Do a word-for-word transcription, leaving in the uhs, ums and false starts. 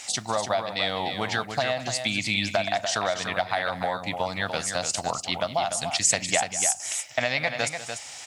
to grow revenue, would your plan just be to use that extra revenue to hire more people in your business to work even less? And she said yes. And I think at this